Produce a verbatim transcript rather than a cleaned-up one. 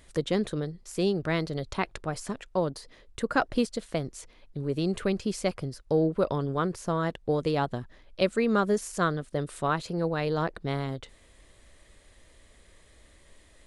The gentleman, seeing Brandon attacked by such odds, took up his defence, and within twenty seconds all were on one side or the other, every mother's son of them fighting away like mad.